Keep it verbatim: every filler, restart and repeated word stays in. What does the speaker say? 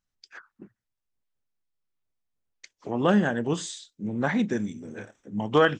والله يعني بُص، من ناحية ال الموضوع